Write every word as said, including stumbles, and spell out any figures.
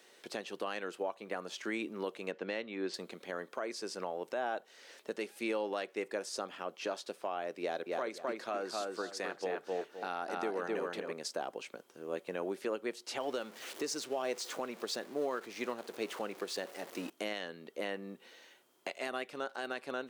potential diners walking down the street and looking at the menus and comparing prices and all of that, that they feel like they've got to somehow justify the added price yeah, because, because, for example, for example uh, uh, there were there no were tipping no. establishment. They're like, you know, we feel like we have to tell them this is why it's twenty percent more because you don't have to pay twenty percent at the end. And and I can and I can